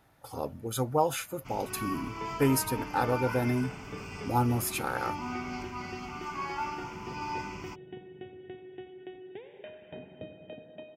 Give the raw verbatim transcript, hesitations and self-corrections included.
Club was a Welsh football team based in Abergavenny, Monmouthshire.